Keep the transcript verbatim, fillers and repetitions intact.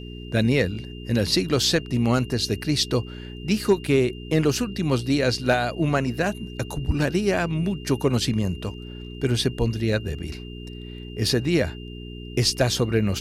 Daniel, en el siglo séptimo antes de Cristo, dijo que en los últimos días la humanidad acumularía mucho conocimiento, pero se pondría débil. Ese día está sobre nosotros.